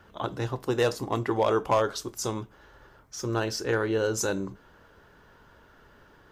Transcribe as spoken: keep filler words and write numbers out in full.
Uh, they hopefully they have some underwater parks with some some nice areas, and